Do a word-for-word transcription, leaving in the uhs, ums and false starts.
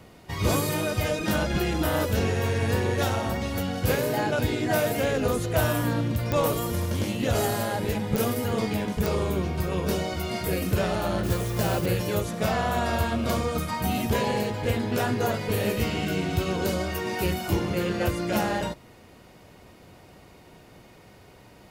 Con la eterna primavera de la vida y de los campos, y ya bien pronto, bien pronto vendrán los cabellos canos, y ve temblando aterido que cubre las caras.